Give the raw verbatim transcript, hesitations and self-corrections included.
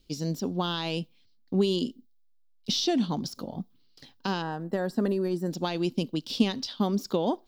reasons why we should homeschool. Um, there are so many reasons why we think we can't homeschool.